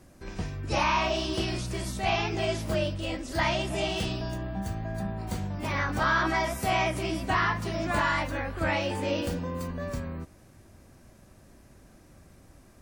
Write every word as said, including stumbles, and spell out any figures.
Daddy used to spend his weekends lazy. Now Mama says he's about to drive her crazy.